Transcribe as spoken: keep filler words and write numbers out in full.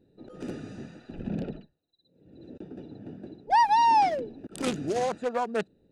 There's water on the